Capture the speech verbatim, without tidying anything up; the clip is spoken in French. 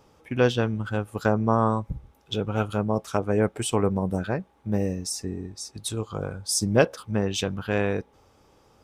Puis là, j'aimerais vraiment, j'aimerais vraiment travailler un peu sur le mandarin, mais c'est, c'est dur euh, s'y mettre, mais j'aimerais